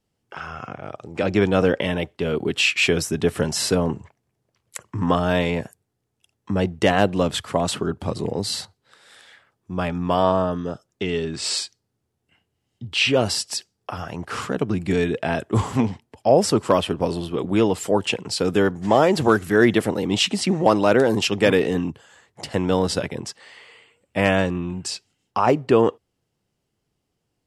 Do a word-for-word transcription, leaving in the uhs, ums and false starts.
uh, I'll give another anecdote which shows the difference. So my my dad loves crossword puzzles. My mom is just uh, incredibly good at also crossword puzzles, but Wheel of Fortune. So their minds work very differently. I mean, she can see one letter and she'll get it in ten milliseconds. And I don't